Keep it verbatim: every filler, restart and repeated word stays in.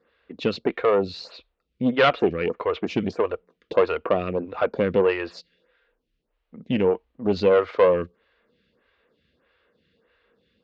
just because you're absolutely right. Of course, we shouldn't be throwing the toys out of the pram, and hyperbole is, you know, reserved for